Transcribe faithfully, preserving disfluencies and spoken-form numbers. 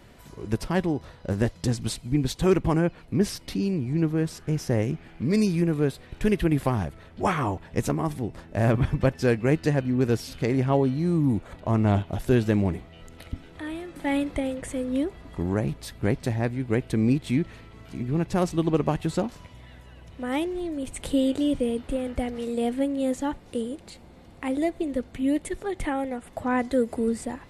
the title uh, that has been bestowed upon her, Miss Teen Universe S A Mini Universe twenty twenty-five. Wow, it's a mouthful, uh, but uh, great to have you with us, Kaylee. How are you on uh, a Thursday morning? I am fine, thanks, and you? Great, great to have you, great to meet you. You want to tell us a little bit about yourself? My name is Kaylee Reddy and I'm eleven years of age. I live in the beautiful town of KwaDukuza.